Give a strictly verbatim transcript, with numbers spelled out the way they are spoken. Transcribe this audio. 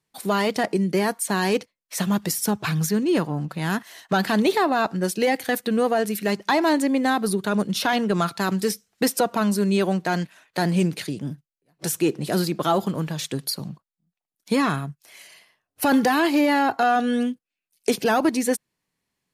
weiter in der Zeit, ich sag mal, bis zur Pensionierung, ja. Man kann nicht erwarten, dass Lehrkräfte, nur weil sie vielleicht einmal ein Seminar besucht haben und einen Schein gemacht haben, das bis zur Pensionierung dann, dann hinkriegen. Das geht nicht. Also sie brauchen Unterstützung. Ja. Von daher, ähm, ich glaube, dieses